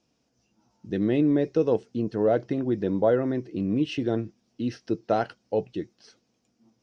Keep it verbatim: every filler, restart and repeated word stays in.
The main method of interacting with the environment in Michigan is to tag objects.